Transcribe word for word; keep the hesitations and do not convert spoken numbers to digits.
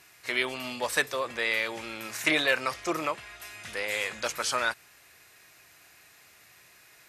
Escribí un boceto de un thriller nocturno de dos personas